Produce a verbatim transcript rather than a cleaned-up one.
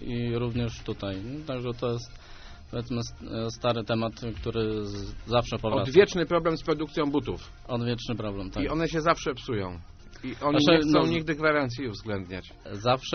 I również tutaj. No, także to jest, powiedzmy, stary temat, który zawsze powraca. Odwieczny problem z produkcją butów. Odwieczny problem, tak. I one się zawsze psują. I oni znaczy, nie chcą no, nigdy gwarancji uwzględniać. Zawsze